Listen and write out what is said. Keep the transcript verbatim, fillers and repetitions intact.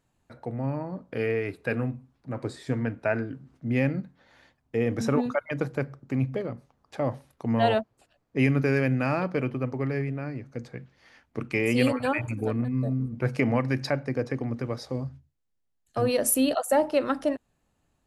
Como eh, está en un- una posición mental bien, eh, empezar a Ujú, buscar mientras te, tenés pega. Chao. Como claro. ellos no te deben nada, pero tú tampoco le debes nada a ellos, ¿cachai? Porque ellos no Sí, van a no, tener totalmente. ningún resquemor de echarte, ¿cachai? Como te pasó. En- Obvio, sí, o sea, es que más que